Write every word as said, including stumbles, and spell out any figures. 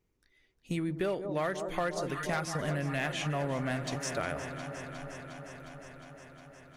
He rebuilt large parts of the castle in a national romantic style.